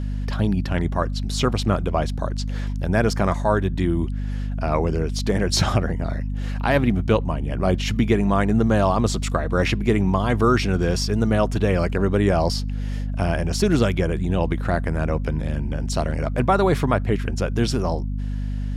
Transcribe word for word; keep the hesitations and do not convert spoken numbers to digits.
tiny, tiny parts, some surface mount device parts. And that is kind of hard to do uh, with a standard soldering iron. I haven't even built mine yet. I should be getting mine in the mail. I'm a subscriber. I should be getting my version of this in the mail today like everybody else. Uh, and as soon as I get it, you know, I'll be cracking that open and, and soldering it up. And by the way, for my patrons, uh, there's a